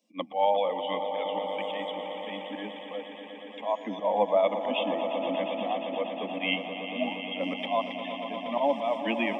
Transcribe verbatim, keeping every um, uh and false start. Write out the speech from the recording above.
the ball, as was, as was the case with the Patriots, but talk is all about appreciation, and that's not what the league wants. And the talk is all about really